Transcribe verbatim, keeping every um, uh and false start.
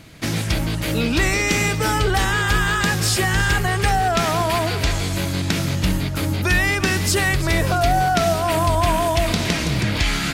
Leave the light shining on. Baby, take me home.